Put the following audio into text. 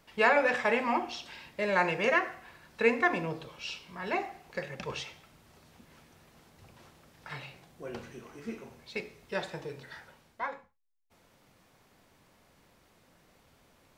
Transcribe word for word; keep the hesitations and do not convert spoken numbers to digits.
Ya lo dejaremos en la nevera treinta minutos, ¿vale? Que repose. Vale. Huele frigorífico. Sí, ya está entregado. Vale.